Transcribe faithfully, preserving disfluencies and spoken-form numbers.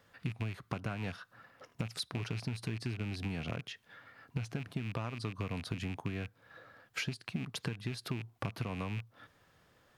i w moich badaniach nad współczesnym stoicyzmem zmierzać. Następnie bardzo gorąco dziękuję wszystkim czterdziestu patronom,